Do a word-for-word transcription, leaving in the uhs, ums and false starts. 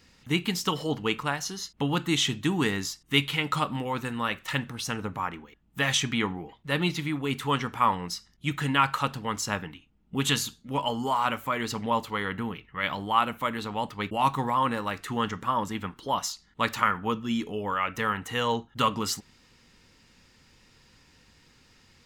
They can still hold weight classes, but what they should do is they can't cut more than like ten percent of their body weight. That should be a rule. That means if you weigh two hundred pounds, you cannot cut to one seventy, which is what a lot of fighters in welterweight are doing, right? A lot of fighters in welterweight walk around at like two hundred pounds, even plus, like Tyron Woodley or uh, Darren Till, Douglas